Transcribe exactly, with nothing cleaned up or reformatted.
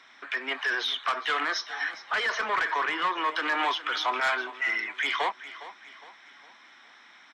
pendiente de esos panteones. Ahí hacemos recorridos, no tenemos personal eh, fijo.